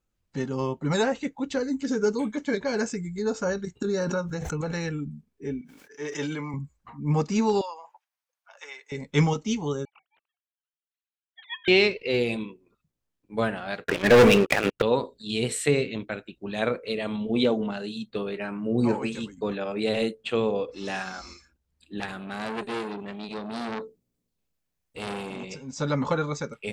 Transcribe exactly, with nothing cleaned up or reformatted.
Pero primera vez que escucho a alguien que se tatuó un cacho de cabra, así que quiero saber la historia detrás de esto. ¿Cuál es el, el, el motivo eh, eh, emotivo de que, eh, bueno, a ver, primero que me encantó, y ese en particular era muy ahumadito, era muy oh, rico, lo había hecho la, la madre de un amigo mío. Eh, Son las mejores recetas. Eh,